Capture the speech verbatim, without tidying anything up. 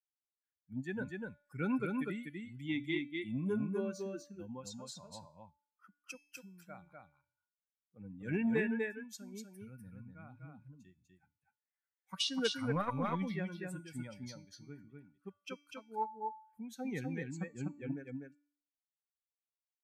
문제는, 문제는 그런, 그런 것들이, 것들이 우리에게 있는 것을 넘어서서 흡족한가 또는 열매를 풍성히 드러내는가 하는 문제입니다. 확신을 강화하고 유지하는 데서 중요한 것은 그거입니다. 흡족하고 풍성히 열매, 열매, 열매, 열매